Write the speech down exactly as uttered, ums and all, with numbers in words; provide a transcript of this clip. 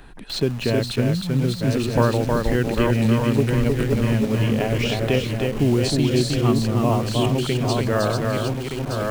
Sid Jackson, Sid Jackson is, is Bartle prepared to give him looking up at the man with the ash stick, who was seated on the smoking a cigar.